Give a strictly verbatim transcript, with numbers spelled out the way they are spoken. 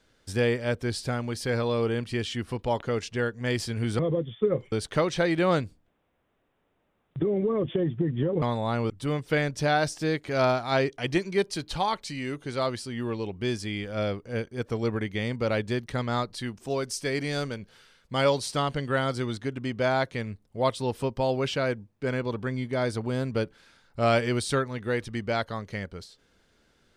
Day at this time, we say hello to M T S U football coach Derek Mason, who's how about yourself? This coach, how you doing? Doing well, Chase Big Joe. On the line with doing fantastic. Uh, I I didn't get to talk to you because obviously you were a little busy uh, at, at the Liberty game, but I did come out to Floyd Stadium and my old stomping grounds. It was good to be back and watch a little football. Wish I had been able to bring you guys a win, but uh, it was certainly great to be back on campus.